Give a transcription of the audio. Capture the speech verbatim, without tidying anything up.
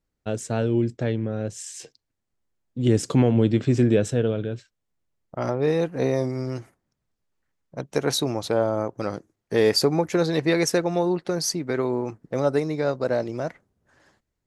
más adulta y más... Y es como muy difícil de hacer o algo así. A ver, em, ah, te resumo, o sea, bueno, eh, son mucho no significa que sea como adulto en sí, pero es una técnica para animar.